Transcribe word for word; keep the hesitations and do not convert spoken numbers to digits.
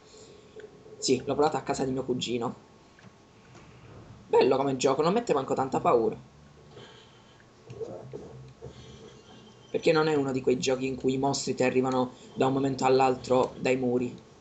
Sì, l'ho provato a casa di mio cugino. Bello come gioco, non mette manco tanta paura. Perché non è uno di quei giochi in cui i mostri ti arrivano da un momento all'altro dai muri.